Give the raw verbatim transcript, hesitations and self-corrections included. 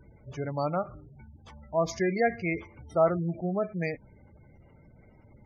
जुर्माना। ऑस्ट्रेलिया के दारुल हुकूमत में